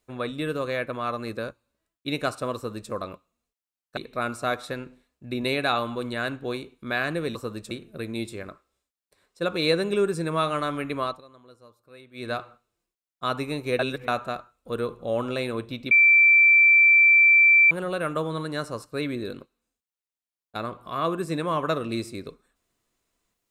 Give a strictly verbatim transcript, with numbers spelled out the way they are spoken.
വലിയൊരു തുകയായിട്ട് മാറുന്ന ഇത് ഇനി കസ്റ്റമർ ശ്രദ്ധിച്ചു തുടങ്ങും. ട്രാൻസാക്ഷൻ ഡിനൈഡ് ആകുമ്പോൾ ഞാൻ പോയി മാനുവലി ശ്രദ്ധിച്ച് റിന്യൂ ചെയ്യണം. ചിലപ്പോൾ ഏതെങ്കിലും ഒരു സിനിമ കാണാൻ വേണ്ടി മാത്രം നമ്മൾ സബ്സ്ക്രൈബ് ചെയ്ത അധികം കേട്ടില്ലാത്ത ഒരു ഓൺലൈൻ ഒ ടി ടി അങ്ങനെയുള്ള രണ്ടോ മൂന്നെണ്ണം ഞാൻ സബ്സ്ക്രൈബ് ചെയ്തിരുന്നു. കാരണം ആ ഒരു സിനിമ അവിടെ റിലീസ് ചെയ്തു.